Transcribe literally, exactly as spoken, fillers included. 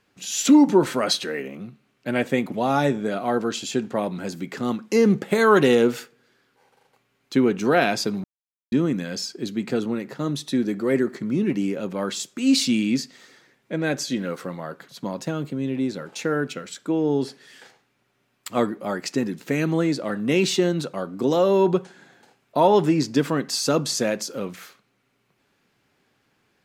super frustrating, and I think why the are versus should problem has become imperative to address, and doing this is because when it comes to the greater community of our species, and that's, you know, from our small town communities, our church, our schools, our, our extended families, our nations, our globe, all of these different subsets of